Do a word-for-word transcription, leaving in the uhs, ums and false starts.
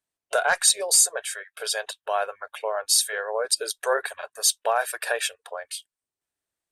The axial symmetry presented by the Maclaurin spheroids is broken at this bifurcation point.